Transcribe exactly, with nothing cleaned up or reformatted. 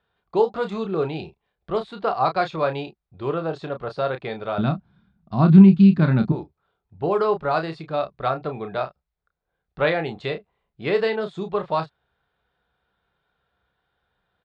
కోక్రఝార్లోని ప్రస్తుత ఆకాశవాణి, దూరదర్శన ప్రసార కేంద్రాల ఆధునికీకరణకు బోడో ప్రాదేశిక ప్రాంతం గుండా ప్రయాణించే ఏదైనా సూపర్ ఫాస్ట్